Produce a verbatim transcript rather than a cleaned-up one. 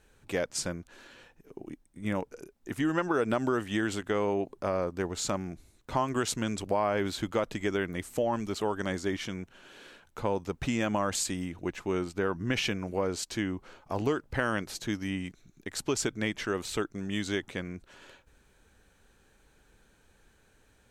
gets. And, you know, if you remember a number of years ago, uh, there was some congressmen's wives who got together and they formed this organization called the P M R C, which was their mission was to alert parents to the explicit nature of certain music. And